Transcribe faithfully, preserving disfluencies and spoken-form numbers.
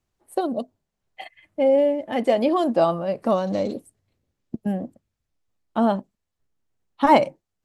そうなの。えー、あ、じゃあ日本とあんまり変わんないです。うん。あ、はい。